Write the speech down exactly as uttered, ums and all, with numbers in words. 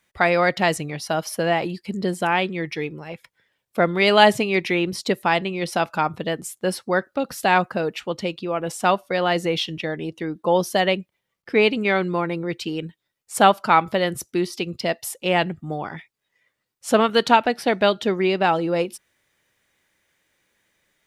prioritizing yourself so that you can design your dream life. From realizing your dreams to finding your self-confidence, this workbook-style coach will take you on a self-realization journey through goal setting, creating your own morning routine, self-confidence boosting tips, and more. Some of the topics are built to reevaluate